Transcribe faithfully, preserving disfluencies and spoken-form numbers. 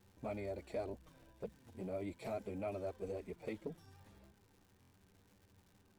money out of cattle. But, you know, you can't do none of that without your people.